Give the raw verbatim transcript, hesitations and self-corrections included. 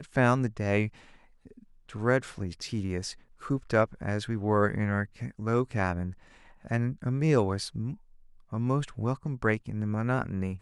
found the day dreadfully tedious, cooped up as we were in our ca- low cabin, and a meal was m- a most welcome break in the monotony.